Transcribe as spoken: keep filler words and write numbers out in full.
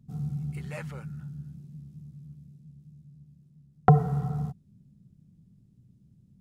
Eleven.